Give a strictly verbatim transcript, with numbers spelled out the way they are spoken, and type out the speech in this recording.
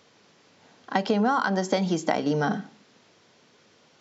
I can well understand his dilemma